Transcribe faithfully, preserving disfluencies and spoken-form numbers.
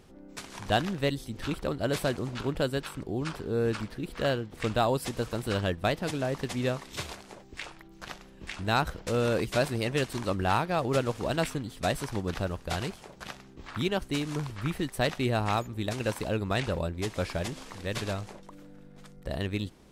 Dann werde ich die Trichter und alles halt unten drunter setzen und äh, die Trichter, von da aus wird das Ganze dann halt weitergeleitet wieder. Nach, äh, ich weiß nicht, entweder zu unserem Lager oder noch woanders hin, ich weiß es momentan noch gar nicht. Je nachdem, wie viel Zeit wir hier haben, wie lange das hier allgemein dauern wird, wahrscheinlich werden wir da, da ein wenig